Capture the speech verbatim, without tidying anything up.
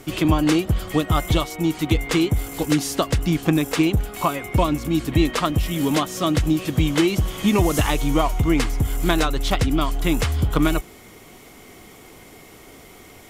Speaking my name when I just need to get paid. Got me stuck deep in the game. Cause it buns me to be in country where my sons need to be raised. You know what the Aggie route brings. Man like the chatty mouth thing. Cause man